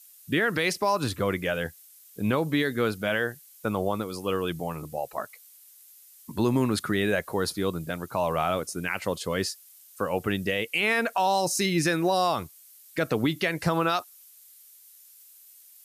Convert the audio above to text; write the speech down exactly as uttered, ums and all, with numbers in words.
Beer and baseball just go together. And no beer goes better than the one that was literally born in a ballpark. Blue Moon was created at Coors Field in Denver, Colorado. It's the natural choice for opening day and all season long. Got the weekend coming up.